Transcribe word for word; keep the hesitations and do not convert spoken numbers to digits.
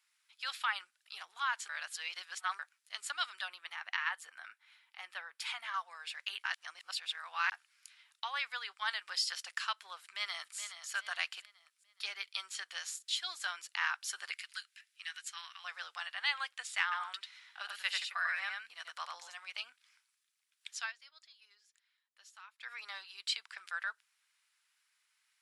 You'll find, you know, lots of that's this number, and some of them don't even have ads in them, and they're ten hours or eight. You know, the listeners are a while. All I really wanted was just a couple of minutes, minutes so minutes, that I could minutes, get it into this Chill Zones app so that it could loop. You know, that's all, all I really wanted, and I like the sound of, of the, the fish aquarium. You know, the bubbles and everything. So I was able to use the Softer Reno YouTube converter